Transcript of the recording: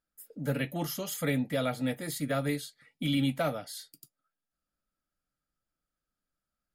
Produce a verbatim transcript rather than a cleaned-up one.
de recursos frente a las necesidades ilimitadas.